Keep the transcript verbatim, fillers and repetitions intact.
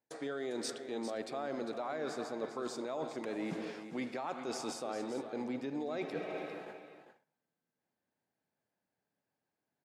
experienced in my time in the diocese on the personnel committee, we got this assignment and we didn't like it.